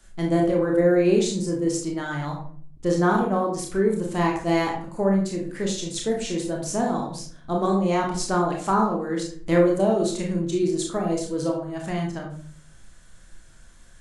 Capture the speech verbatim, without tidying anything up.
and that there were variations of this denial does not at all disprove the fact that, according to the Christian scriptures themselves, among the apostolic followers, there were those to whom Jesus Christ was only a phantom.